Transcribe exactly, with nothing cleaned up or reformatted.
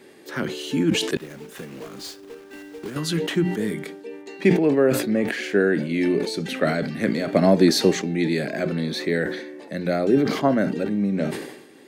It's how huge the damn thing was. Whales are too big. People of Earth, make sure you subscribe and hit me up on all these social media avenues here, and uh, leave a comment letting me know